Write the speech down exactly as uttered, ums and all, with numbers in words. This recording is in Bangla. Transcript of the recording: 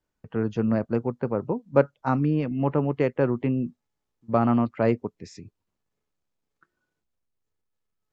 সেক্টরের জন্য অ্যাপ্লাই করতে পারবো, বাট আমি মোটামুটি একটা রুটিন বানানোর ট্রাই করতেছি।